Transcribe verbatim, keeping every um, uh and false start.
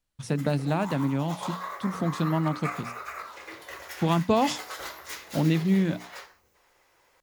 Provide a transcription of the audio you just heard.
cette base-là, d'améliorer ensuite tout le fonctionnement de l'entreprise. Pour un port, on est venu